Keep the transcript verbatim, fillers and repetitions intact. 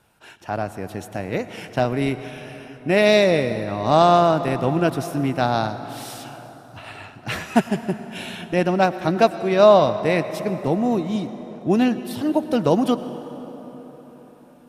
잘하세요, 제 스타일. 자, 우리 네, 아, 네, 너무나 좋습니다. 네, 너무나 반갑고요. 네, 지금 너무 이 오늘 선곡들 너무 좋.